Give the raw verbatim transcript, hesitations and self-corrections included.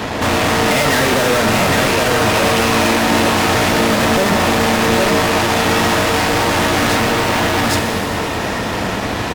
And now you gotta run, man. Now you gotta run.